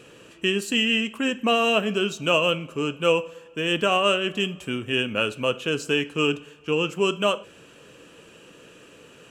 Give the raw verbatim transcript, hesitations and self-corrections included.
His secret mind as none could know. They dived into him as much as they could. George would not